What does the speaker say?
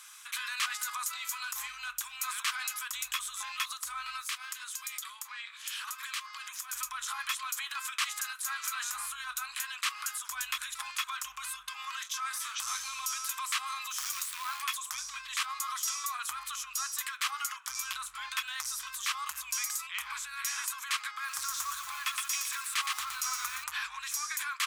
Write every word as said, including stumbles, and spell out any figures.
Mittel der Leichte was nie von den vierhundert Punkten. Hast du keinen verdient, durch so sinnlose Zahlen und das Alte ist weak. Hab keinen Bock mehr, du Pfeife, bald schreib ich mal wieder für dich deine Zeilen. Vielleicht hast du ja dann keinen Grund mehr zu weinen. Du kriegst Punkte, weil du bist so dumm und echt scheiße. Sag mir mal bitte, was daran so schlimm ist. Nur einfach zu spitten mit nicht nahbarer Stimme. Als rappst du schon seit circa gerade, du Pimmel. Das Bild deiner Ex ist mir zu schade zum Wichsen. Ich bin schnell, so wie Uncle Ben. Das schwache Bild, das du gibst, kannst du auch an den Nagel hängen. Und ich folge keinem